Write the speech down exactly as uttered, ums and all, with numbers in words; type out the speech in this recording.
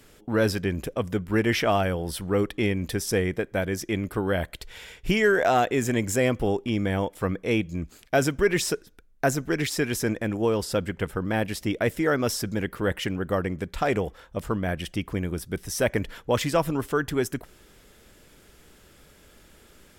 resident of the British Isles wrote in to say that that is incorrect. Here uh, is an example email from Aidan. As a British As a British citizen and loyal subject of Her Majesty, I fear I must submit a correction regarding the title of Her Majesty Queen Elizabeth the Second. While she's often referred to as the